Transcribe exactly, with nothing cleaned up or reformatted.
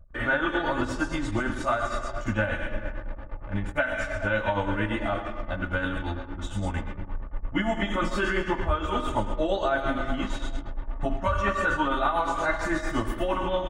Available on the city's website today. And in fact, they are already up and available this morning. We will be considering proposals from all I M Ps for projects that will allow us access to affordable